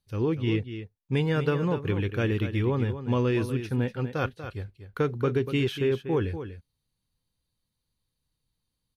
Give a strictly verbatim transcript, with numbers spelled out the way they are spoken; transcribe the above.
мифологии, меня давно привлекали регионы малоизученной Антарктики, как богатейшее поле.